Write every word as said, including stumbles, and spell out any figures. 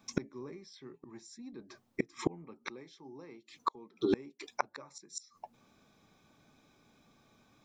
As the glacier receded, it formed a glacial lake called Lake Agassiz.